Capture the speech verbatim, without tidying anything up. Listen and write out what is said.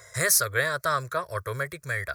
हें सगळें आतां आमकां ऑटोमॅटिक मेळटा.